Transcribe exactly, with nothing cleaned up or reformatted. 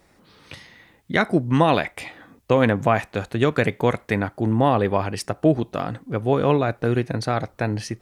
Jakub Malek, toinen vaihtoehto jokerikorttina, kun maalivahdista puhutaan. Ja voi olla, että yritän saada tänne sit